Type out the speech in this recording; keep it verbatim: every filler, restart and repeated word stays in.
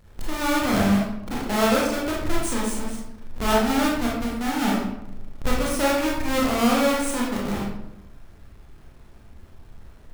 However, the orders of the princesses brought him a cup of wine, but the servant threw all away secretly.